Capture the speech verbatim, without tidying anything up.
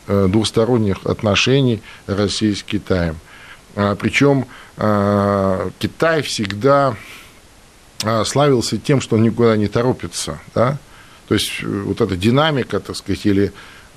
двусторонних отношений России с Китаем. Причем Китай всегда славился тем, что он никуда не торопится. Да? То есть вот эта динамика, так сказать, или